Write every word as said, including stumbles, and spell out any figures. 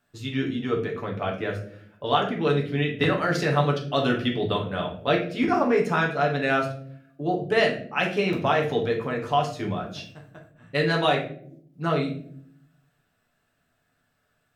you do you do a Bitcoin podcast. A lot of people in the community, they don't understand how much other people don't know. Like, do you know how many times I've been asked, well, Ben, I can't even buy a full Bitcoin. It costs too much. And I'm like, no, you,